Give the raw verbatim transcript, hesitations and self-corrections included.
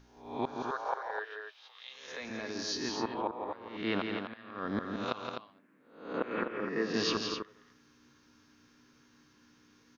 thing that is, is you know, is